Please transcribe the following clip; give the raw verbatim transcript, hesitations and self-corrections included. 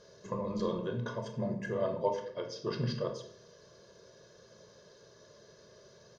von unseren Windkraftmonteuren oft als Zwischenstation